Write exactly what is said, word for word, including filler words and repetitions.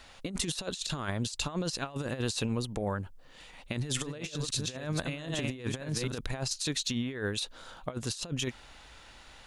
Into such times Thomas Alva Edison was born, and his relations to them and to the events of the past sixty years are the subject